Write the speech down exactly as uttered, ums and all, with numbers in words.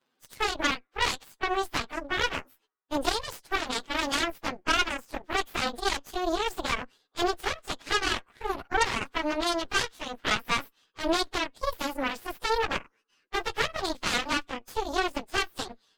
trademark bricks from recycled bottles. The Danish toy maker announced the bottles to bricks idea two years ago in an attempt to cut out crude oil from the manufacturing process and make their pieces more sustainable. But the company found after two years of testing